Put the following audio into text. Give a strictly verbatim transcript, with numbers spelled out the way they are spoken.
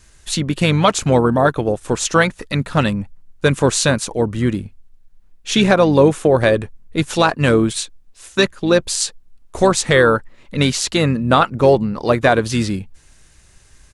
She became much more remarkable for strength and cunning than for sense or beauty. She had a low forehead, a flat nose, thick lips, coarse hair, and a skin not golden like that of Zizi.